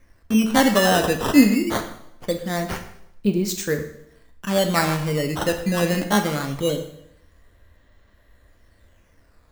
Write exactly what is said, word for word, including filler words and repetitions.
Incredible attitude. Said It is true. I admire Hillary's look more than ever I did.